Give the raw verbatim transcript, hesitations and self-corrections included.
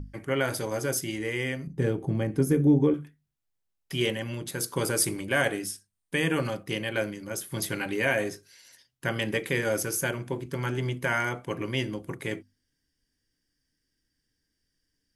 ejemplo, las hojas así de, de documentos de Google tienen muchas cosas similares, pero no tiene las mismas funcionalidades. También de que vas a estar un poquito más limitada por lo mismo, porque